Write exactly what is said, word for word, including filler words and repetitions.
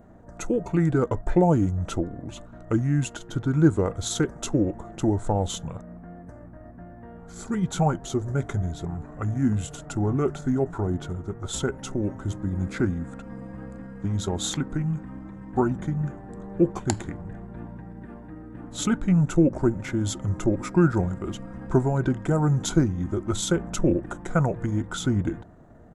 Torque leader applying tools are used to deliver a set torque to a fastener. Three types of mechanism are used to alert the operator that the set torque has been achieved. These are slipping, braking, or clicking. Slipping torque wrenches and torque screwdrivers provide a guarantee that the set torque cannot be exceeded.